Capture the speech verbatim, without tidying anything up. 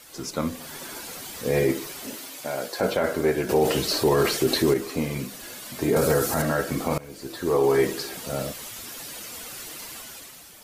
system, a uh, touch-activated voltage source, the two eighteen. The other primary component is the two oh eight uh,